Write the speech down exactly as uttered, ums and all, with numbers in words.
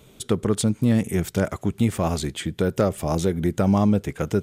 Stoprocentně je v té akutní fázi, čili to je ta fáze, kdy tam máme ty katetry,